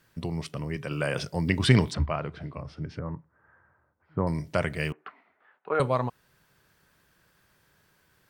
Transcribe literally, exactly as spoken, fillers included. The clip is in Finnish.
tunnustanut itselleen ja on niin kuin sinut sen päätöksen kanssa, niin se on, se on tärkeä juttu. Toi on varmaan